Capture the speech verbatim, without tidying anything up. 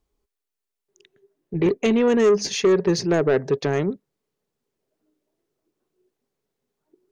Did anyone else share this lab at the time?